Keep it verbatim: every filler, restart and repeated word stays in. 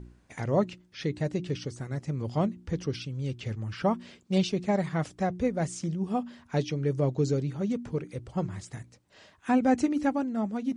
عراق شرکت کشت و صنعت مغان، پتروشیمی کرمانشاه، نیشکر هفت‌تپه و سیلوها از جمله واگذاری‌های پر ابهام هستند. البته میتوان نام‌های